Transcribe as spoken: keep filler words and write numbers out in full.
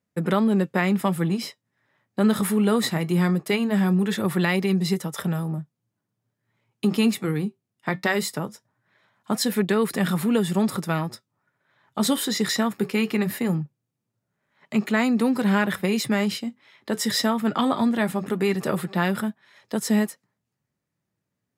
de brandende pijn van verlies, dan de gevoelloosheid die haar meteen na haar moeders overlijden in bezit had genomen. In Kingsbury, haar thuisstad, had ze verdoofd en gevoelloos rondgedwaald, alsof ze zichzelf bekeek in een film. Een klein donkerharig weesmeisje dat zichzelf en alle anderen ervan probeerde te overtuigen dat ze het